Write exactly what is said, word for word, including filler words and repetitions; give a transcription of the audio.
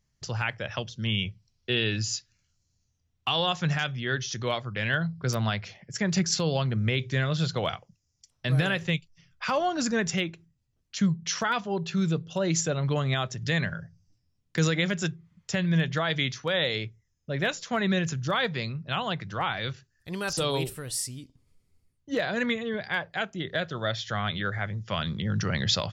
hack that helps me is I'll often have the urge to go out for dinner because I'm like, it's going to take so long to make dinner. Let's just go out. And right. then I think, how long is it going to take to travel to the place that I'm going out to dinner? Because like if it's a ten minute drive each way, like that's twenty minutes of driving, and I don't like to drive. And you might have so, to wait for a seat. Yeah, I mean, at, at the at the restaurant, you're having fun, you're enjoying yourself.